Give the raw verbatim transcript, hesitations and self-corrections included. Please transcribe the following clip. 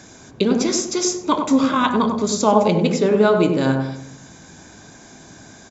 You know, just just not too hard, not too soft, and mix very well with the